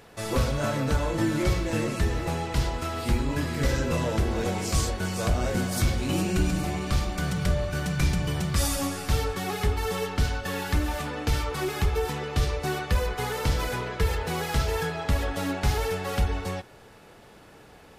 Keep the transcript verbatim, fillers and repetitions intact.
When I know your name, you can always fight to me.